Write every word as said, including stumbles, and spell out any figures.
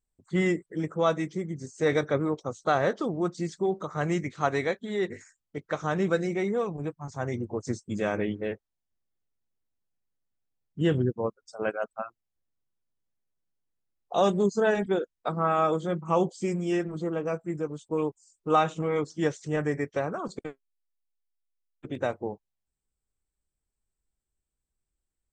कि लिखवा दी थी कि जिससे अगर कभी वो फंसता है तो वो चीज को कहानी दिखा देगा कि ये एक कहानी बनी गई है और मुझे फंसाने की कोशिश की जा रही है। ये मुझे बहुत अच्छा लगा था। और दूसरा एक, हाँ उसमें भावुक सीन ये मुझे लगा कि जब उसको लास्ट में उसकी अस्थियां दे देता है ना उसके पिता को।